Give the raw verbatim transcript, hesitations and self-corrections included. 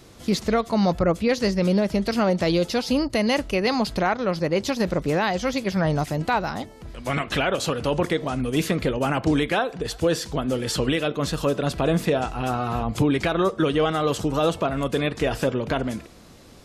registró como propios desde mil novecientos noventa y ocho sin tener que demostrar los derechos de propiedad. Eso sí que es una inocentada, ¿eh? Bueno, claro, sobre todo porque cuando dicen que lo van a publicar, después cuando les obliga el Consejo de Transparencia a publicarlo, lo llevan a los juzgados para no tener que hacerlo, Carmen.